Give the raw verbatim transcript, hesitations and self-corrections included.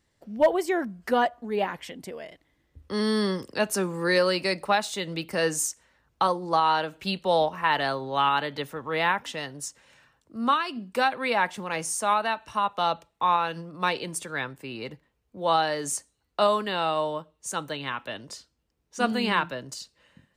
What was your gut reaction to it? Mm, that's a really good question because a lot of people had a lot of different reactions. My gut reaction when I saw that pop up on my Instagram feed was, oh no, something happened. Something mm. happened.